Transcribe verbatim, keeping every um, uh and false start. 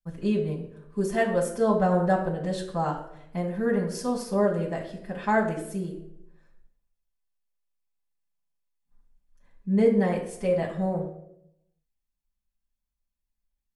With evening, whose head was still bound up in a dishcloth, and hurting so sorely that he could hardly see. Midnight stayed at home.